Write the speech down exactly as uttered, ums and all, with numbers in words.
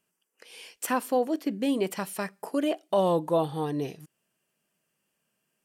تفاوت بین تفکر آگاهانه